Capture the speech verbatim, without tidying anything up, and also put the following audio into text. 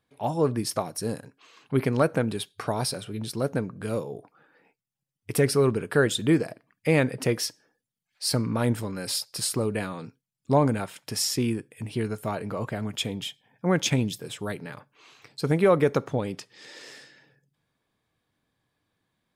all of these thoughts in. We can let them just process. We can just let them go. It takes a little bit of courage to do that. And it takes some mindfulness to slow down long enough to see and hear the thought and go, okay, I'm going to change. I'm going to change this right now. So I think you all get the point.